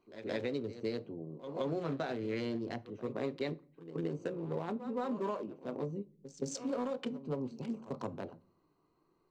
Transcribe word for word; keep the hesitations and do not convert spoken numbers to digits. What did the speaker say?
الأغاني بالذات وعموما بقى أغاني أكل شرب أيا كان، كل إنسان لو عنده بيبقى عنده رأي، فاهم قصدي؟ بس في آراء كده بتبقى مستحيل تتقبلها.